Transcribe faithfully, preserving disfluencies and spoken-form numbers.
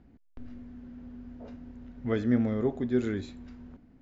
возьми мою руку держись